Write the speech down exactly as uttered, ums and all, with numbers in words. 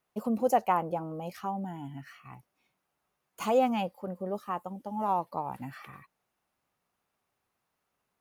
คุณผู้จัดการยังไม่เข้ามาอะค่ะ ถ้ายังไงคุณ คุณลูกค้าต้อง ต้องรอก่อนน่ะค่ะ